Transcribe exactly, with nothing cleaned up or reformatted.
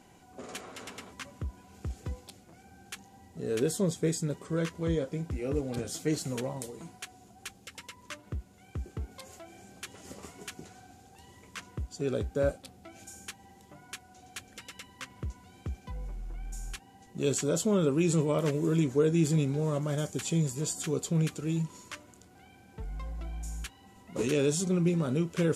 Yeah, this one's facing the correct way. I think the other one is facing the wrong way. Say it like that. Yeah, so that's one of the reasons why I don't really wear these anymore. I might have to change this to a twenty-three. But yeah, this is going to be my new pair